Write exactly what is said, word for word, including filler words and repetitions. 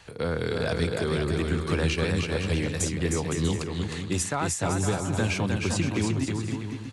Euh, avec euh, au début le collagène, après il y a eu l'acide hyaluronique, et ça, ça a ouvert tout un champ du possible. Et au,